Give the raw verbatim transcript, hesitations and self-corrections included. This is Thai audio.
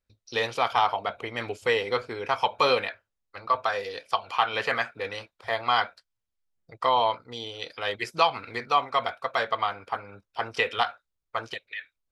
เรนจ์ราคาของแบบพรีเมียมบุฟเฟ่ก็คือถ้าคอปเปอร์เนี่ยมันก็ไปสองพันเลยใช่ไหมเดี๋ยวนี้แพงมากแล้วก็มีอะไรวิสดอมวิสดอมก็แบบก็ไปประมาณพันพันเจ็ดละพันเจ็ดเนี่ย